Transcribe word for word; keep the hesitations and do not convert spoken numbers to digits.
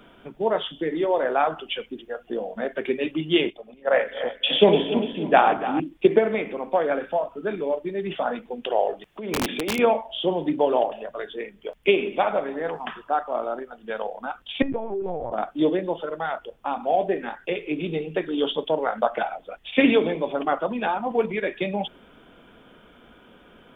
ancora superiore all'autocertificazione, perché nel biglietto, nell'ingresso, ci sono tutti i dati che permettono poi alle forze dell'ordine di fare i controlli. Quindi se io sono di Bologna, per esempio, e vado a vedere uno spettacolo all'Arena di Verona, se dopo un'ora io vengo fermato a Modena, è evidente che io sto tornando a casa. Se io vengo fermato a Milano, vuol dire che non